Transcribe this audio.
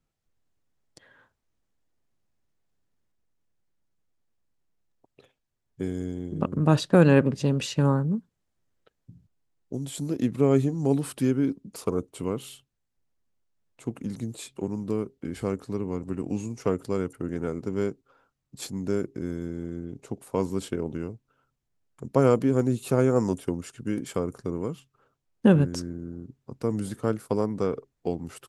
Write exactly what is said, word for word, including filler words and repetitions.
Ba- Ee, başka önerebileceğim bir şey var mı? Onun dışında İbrahim Maluf diye bir sanatçı var. Çok ilginç. Onun da e, şarkıları var. Böyle uzun şarkılar yapıyor genelde ve içinde e, çok fazla şey oluyor. Bayağı bir hani hikaye anlatıyormuş gibi şarkıları var. E, Evet. Hatta müzikal falan da olmuştu